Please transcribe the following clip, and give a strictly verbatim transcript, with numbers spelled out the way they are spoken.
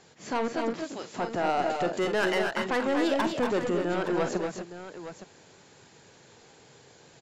So I wanted to food for the, the dinner, and, and finally after the dinner, it was, it was